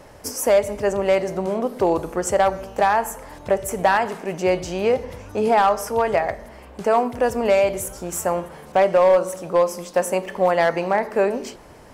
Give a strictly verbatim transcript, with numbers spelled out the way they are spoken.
Sucesso entre as mulheres do mundo todo, por ser algo que traz praticidade para o dia a dia e realça o olhar. Então, para as mulheres que são vaidosas, que gostam de estar sempre com um olhar bem marcante,